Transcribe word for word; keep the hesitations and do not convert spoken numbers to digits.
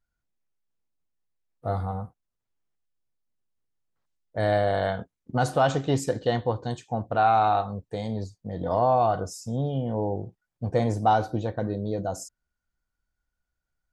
Aham. É, mas tu acha que, se- que é importante comprar um tênis melhor, assim, ou um tênis básico de academia das